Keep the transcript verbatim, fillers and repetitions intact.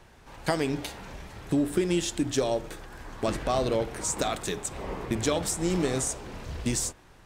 coming to finish the job what Balrog started. The job's name is this